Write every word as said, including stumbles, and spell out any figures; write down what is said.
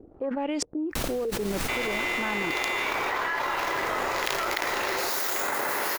एभारेस्टनि कोअर्डिनेटफोरा मा मा?